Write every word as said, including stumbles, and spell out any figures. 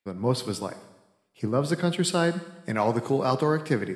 but most of his life. He loves the countryside and all the cool outdoor activities.